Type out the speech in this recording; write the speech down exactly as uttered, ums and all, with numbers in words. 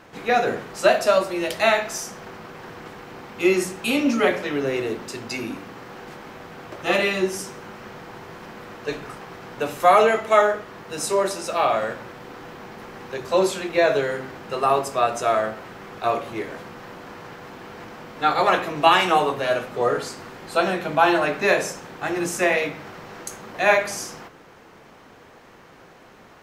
together. So that tells me that X is indirectly related to D. That is, the, the farther apart the sources are, the closer together the loud spots are out here. Now I want to combine all of that, of course. So I'm going to combine it like this. I'm going to say X